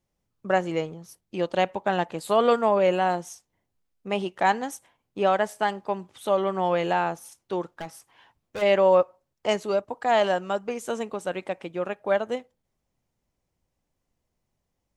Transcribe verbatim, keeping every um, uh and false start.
brasileñas y otra época en la que solo novelas mexicanas y ahora están con solo novelas turcas. Pero en su época de las más vistas en Costa Rica que yo recuerde,